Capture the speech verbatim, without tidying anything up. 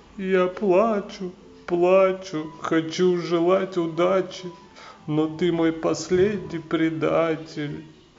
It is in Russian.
Я плачу, плачу, хочу желать удачи, но ты мой последний предатель.